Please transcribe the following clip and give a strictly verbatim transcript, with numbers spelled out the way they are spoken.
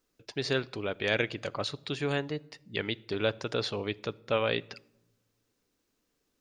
Võtmisel tuleb järgida kasutusjuhendit ja mitte ületada soovitatavaid